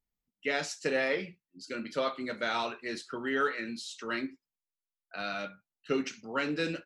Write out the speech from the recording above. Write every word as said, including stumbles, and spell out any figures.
guest today is going to be talking about his career in strength. Uh, Coach Brendan